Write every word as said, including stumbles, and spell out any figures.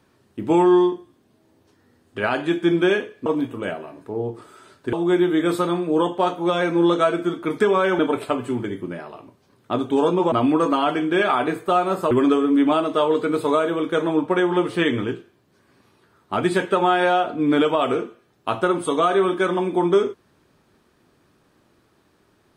ഇപ്പോൾ രാജ്യത്തിന്റെ പറഞ്ഞിട്ടുള്ളയാളാണ്. ഇപ്പോ സൗകര്യ വികസനം ഉറപ്പാക്കുക എന്നുള്ള കാര്യത്തിൽ കൃത്യമായി പ്രഖ്യാപിച്ചുകൊണ്ടിരിക്കുന്നയാളാണ്. അത് തുറന്നു നമ്മുടെ നാടിന്റെ അടിസ്ഥാന തിരുവനന്തപുരം വിമാനത്താവളത്തിന്റെ സ്വകാര്യവൽക്കരണം ഉൾപ്പെടെയുള്ള വിഷയങ്ങളിൽ അതിശക്തമായ നിലപാട് അത്തരം സ്വകാര്യവൽക്കരണം കൊണ്ട്